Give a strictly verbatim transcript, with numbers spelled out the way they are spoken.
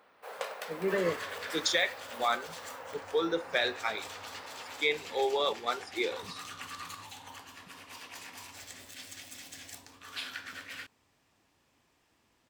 So check one to pull the fell hide, skin over one's ears.